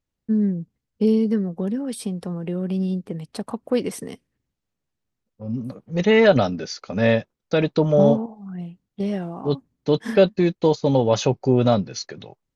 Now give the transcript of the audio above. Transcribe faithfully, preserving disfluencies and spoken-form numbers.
うん。えー、でもご両親とも料理人ってめっちゃかっこいいですね。うん、レアなんですかね。二人とも、おーい、レど、ア。どっちかというと、その和食なんですけど。